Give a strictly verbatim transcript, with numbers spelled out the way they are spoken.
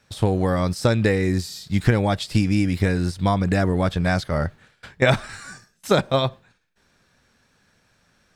So where on Sundays you couldn't watch T V because mom and dad were watching NASCAR. Yeah. So